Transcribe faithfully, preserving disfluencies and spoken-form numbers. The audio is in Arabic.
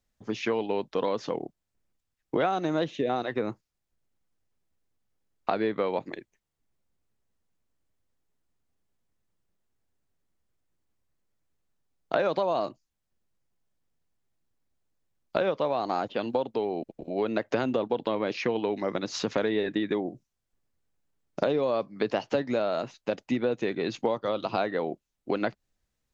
وفي الشغل والدراسة و... ويعني ماشي يعني كده. حبيبي يا ابو حميد. ايوه طبعا. ايوه طبعا عشان برضه وانك تهندل برضه ما بين الشغل وما بين السفرية دي, دي. ايوه بتحتاج لترتيبات يجي اسبوعك ولا حاجة و... وانك